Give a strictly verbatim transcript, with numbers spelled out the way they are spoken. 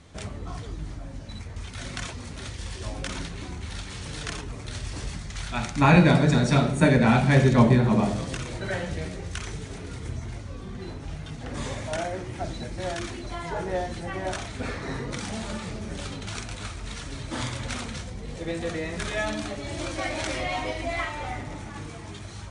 啊，拿着两个奖项，再给大家拍一些照片，好吧？这边，这边，这边。